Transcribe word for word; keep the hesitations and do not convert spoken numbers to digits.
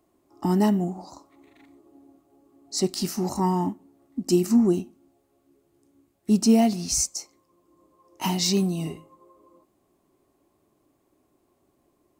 en amour, ce qui vous rend dévoué, idéaliste, ingénieux.